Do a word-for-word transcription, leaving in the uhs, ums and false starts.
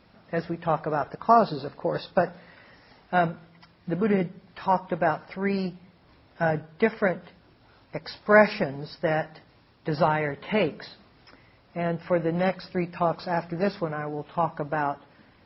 as we talk about the causes, of course. But um, the Buddha had talked about three uh, different expressions that desire takes. And for the next three talks after this one, I will talk about